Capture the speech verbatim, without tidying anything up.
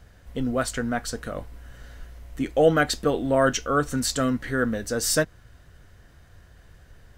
in western Mexico. The Olmecs built large earth and stone pyramids as